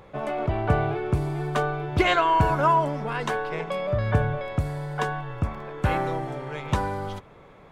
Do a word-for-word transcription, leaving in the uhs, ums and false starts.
Get on home while you can.